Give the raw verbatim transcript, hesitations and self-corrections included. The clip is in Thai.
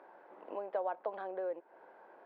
มึงจะวัดตรงทางเดิน